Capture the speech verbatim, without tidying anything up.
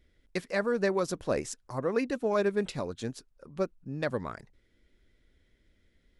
If ever there was a place utterly devoid of intelligence, but never mind.